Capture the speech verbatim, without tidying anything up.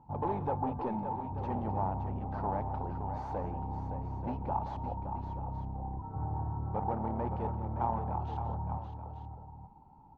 I believe that we can genuinely, correctly say the gospel, but when we make it our gospel,